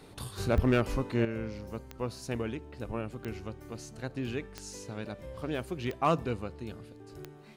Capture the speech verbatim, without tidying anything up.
C'est la première fois que je vote pas symbolique, la première fois que je vote pas stratégique. Ça va être la première fois que j'ai hâte de voter, en fait.